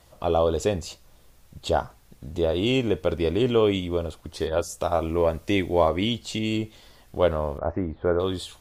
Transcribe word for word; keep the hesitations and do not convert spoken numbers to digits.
a la adolescencia. Ya, de ahí le perdí el hilo y bueno, escuché hasta lo antiguo, Avicii, bueno, así, Suede